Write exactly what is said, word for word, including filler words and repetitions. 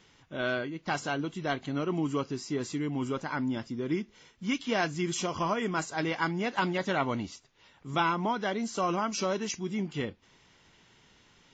یک تسلطی در کنار موضوعات سیاسی روی موضوعات امنیتی دارید. یکی از زیرشاخه‌های مسئله امنیت امنیت روانی است و ما در این سالها هم شاهدش بودیم که